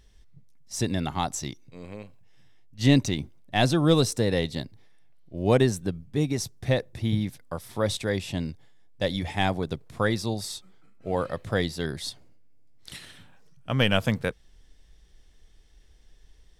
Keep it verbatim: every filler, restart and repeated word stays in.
sitting in the hot seat. Mm-hmm. Genty, as a real estate agent, what is the biggest pet peeve or frustration that you have with appraisals or appraisers? I mean, I think that